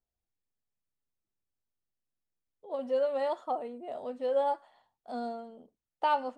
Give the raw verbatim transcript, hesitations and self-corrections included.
我觉得没有好一点，我觉得，嗯，大部